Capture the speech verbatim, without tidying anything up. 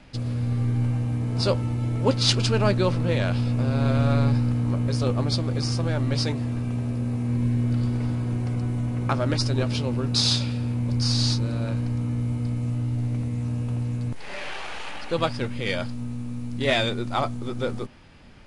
So, which which way do I go from here? Uh, is there, am I something, is there something I'm missing? Have I missed any optional routes? Let's, uh, let's go back through here. Yeah, the, the, the, the, the